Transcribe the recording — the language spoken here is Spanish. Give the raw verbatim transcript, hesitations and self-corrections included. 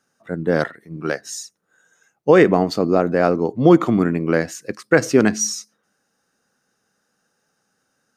aprender inglés. Hoy vamos a hablar de algo muy común en inglés, expresiones